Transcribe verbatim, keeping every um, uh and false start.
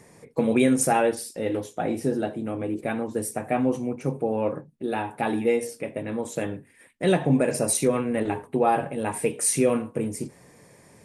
Como bien sabes, eh, los países latinoamericanos destacamos mucho por la calidez que tenemos en, en la conversación, en el actuar, en la afección principal